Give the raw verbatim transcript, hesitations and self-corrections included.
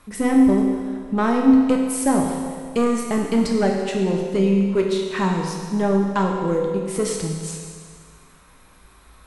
Example, mind itself is an intellectual thing which has no outward existence.